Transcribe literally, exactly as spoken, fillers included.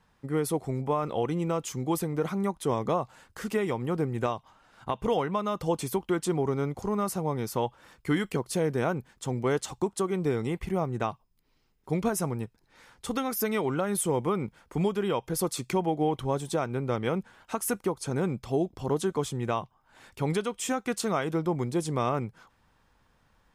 교에서 공부한 어린이나 중고생들 학력 저하가 크게 염려됩니다. 앞으로 얼마나 더 지속될지 모르는 코로나 상황에서 교육 격차에 대한 정부의 적극적인 대응이 필요합니다. 공팔삼오님, 초등학생의 온라인 수업은 부모들이 옆에서 지켜보고 도와주지 않는다면 학습 격차는 더욱 벌어질 것입니다. 경제적 취약계층 아이들도 문제지만